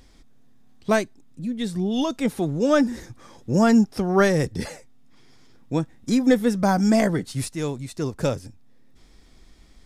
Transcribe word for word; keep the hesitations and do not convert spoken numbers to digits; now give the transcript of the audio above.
Like, you just looking for one, one thread. Well, even if it's by marriage, you still, you still a cousin.